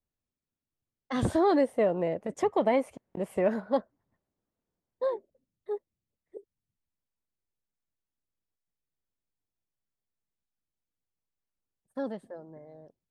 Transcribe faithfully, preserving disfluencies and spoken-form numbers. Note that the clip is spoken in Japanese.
あ、そうですよね。で、チョコ大好きなんですよ。そうですよね。